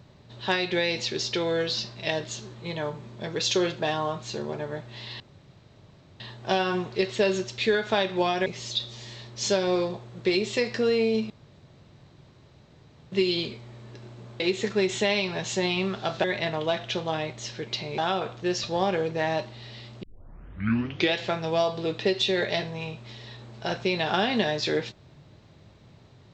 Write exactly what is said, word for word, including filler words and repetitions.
hydrates, restores, adds, you know, restores balance or whatever. Um, it says it's purified water. So basically, the basically saying the same about and electrolytes for taste out this water that you would get from the Well Blue Pitcher and the Athena Ionizer.